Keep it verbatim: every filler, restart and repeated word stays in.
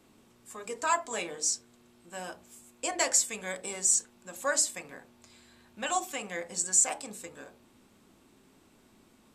For guitar players, the index finger is the first finger, middle finger is the second finger,